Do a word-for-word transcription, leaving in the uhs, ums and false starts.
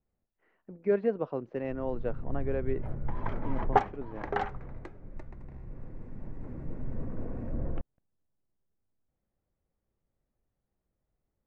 Göreceğiz bakalım seneye ne olacak. Ona göre bir yine konuşuruz yani.